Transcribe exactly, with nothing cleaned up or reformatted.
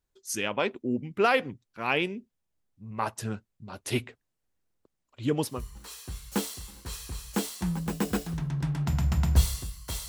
sehr weit oben bleiben. Rein Mathematik. Hier muss man...